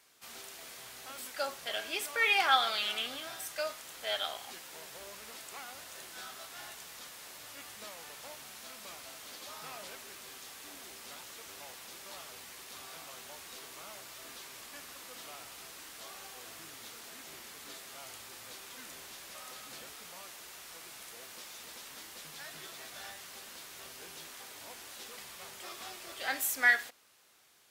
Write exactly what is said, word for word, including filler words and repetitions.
Let's go Fiddle. He's pretty Halloweeny. Let's go Fiddle. I'm smart.